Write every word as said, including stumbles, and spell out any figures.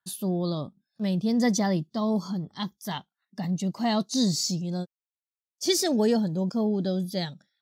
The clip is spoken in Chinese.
说了，每天在家里都很肮脏，感觉快要窒息了。其实我有很多客户都是这样，